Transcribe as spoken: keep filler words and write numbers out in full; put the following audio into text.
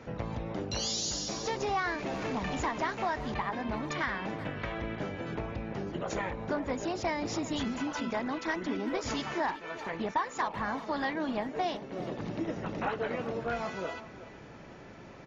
就这样，两个小家伙抵达了农场。公泽先生事先已经取得农场主人的许可，也帮小庞付了入园费。